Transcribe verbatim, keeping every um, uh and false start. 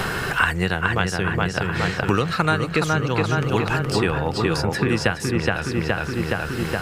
아니라는, 아니라는 말씀이 말씀이 물론 하나님께 순종하는 걸 받지요. 그것은 틀리지 않습니다.